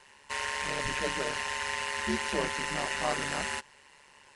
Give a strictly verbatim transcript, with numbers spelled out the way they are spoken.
uh, because the heat source is not hot enough.